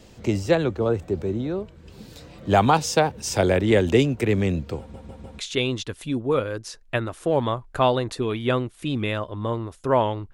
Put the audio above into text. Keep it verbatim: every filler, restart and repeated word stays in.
Que ya en lo que va de este periodo, la masa salarial de incremento exchanged a few words, and the former, calling to a young female among the throng,